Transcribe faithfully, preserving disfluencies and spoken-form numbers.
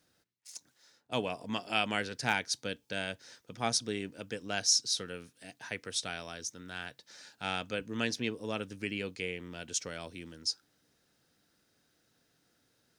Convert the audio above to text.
Oh well, uh, Mars Attacks, but uh, but possibly a bit less sort of hyper stylized than that. Uh, but reminds me a lot of the video game uh, Destroy All Humans.